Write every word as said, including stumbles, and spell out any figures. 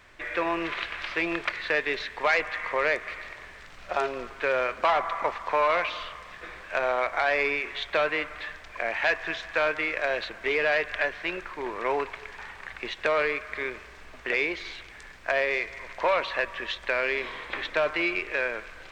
I don't think that is quite correct. And uh, but of course, uh, I studied, I had to study as a playwright, I think, who wrote historical plays. I, of course, had to study, to study uh,